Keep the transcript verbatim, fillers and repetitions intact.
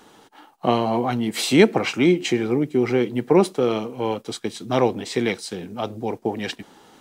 они все прошли через руки уже не просто, так сказать, народной селекции, отбор по внешним